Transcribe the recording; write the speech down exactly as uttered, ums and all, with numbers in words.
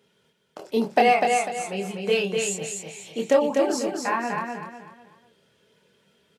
impressa, uma evidência. Então, o resultado